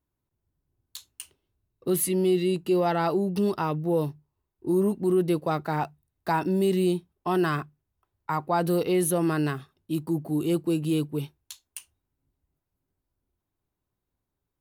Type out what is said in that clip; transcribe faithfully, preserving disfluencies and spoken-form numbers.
Osimiri kewara ugwu abụọ, urukpuru dịkwa ka ka mmiri ọ na-akwado ịzọ mana ikuku ekweghị ekwe.